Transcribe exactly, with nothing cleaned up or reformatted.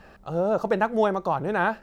เออเขาเป็นนักมวยมาก่อนด้วยนะ